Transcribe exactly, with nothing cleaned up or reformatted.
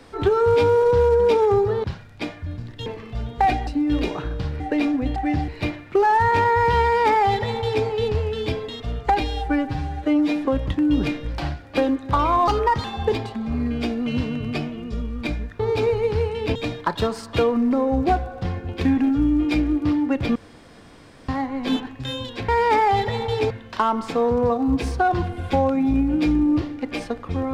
Do it you thing with with planning everything for two when I'm not with you. I just don't know what to do with my time. I'm so lonesome for you, it's a crime.